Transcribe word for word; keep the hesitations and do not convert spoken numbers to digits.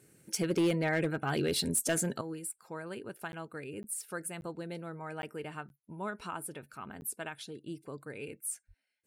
Activity and narrative evaluations doesn't always correlate with final grades. For example, women were more likely to have more positive comments, but actually equal grades.